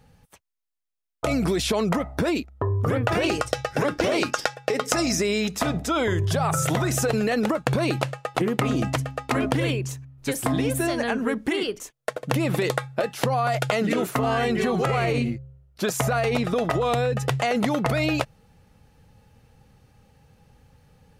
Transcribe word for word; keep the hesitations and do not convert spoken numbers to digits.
English on repeat. Repeat. Repeat. It's easy to do. Just listen and repeat. Repeat. Repeat. Just listen and repeat. Give it a try and you'll find your way. Just say the word and you'll be